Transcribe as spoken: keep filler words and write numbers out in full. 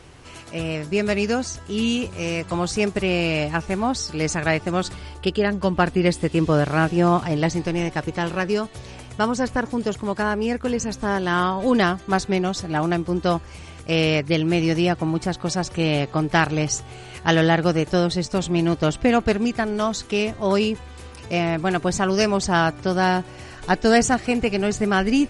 Eh, bienvenidos y eh, como siempre hacemos, les agradecemos que quieran compartir este tiempo de radio en la sintonía de Capital Radio. Vamos a estar juntos como cada miércoles hasta la una, más o menos, la una en punto eh, del mediodía, con muchas cosas que contarles a lo largo de todos estos minutos. Pero permítannos que hoy, eh, bueno, pues saludemos a toda a toda esa gente que no es de Madrid